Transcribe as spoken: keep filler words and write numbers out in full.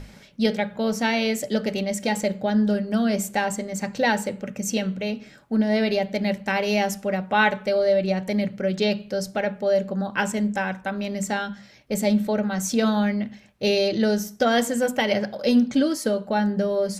Y otra cosa es lo que tienes que hacer cuando no estás en esa clase, porque siempre uno debería tener tareas por aparte o debería tener proyectos para poder como asentar también esa, esa información, eh, los, todas esas tareas. E incluso cuando